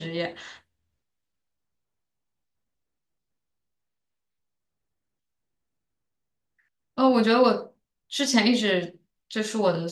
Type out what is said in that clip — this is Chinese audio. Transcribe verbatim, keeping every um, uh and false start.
职业。呃，我觉得我之前一直就是我的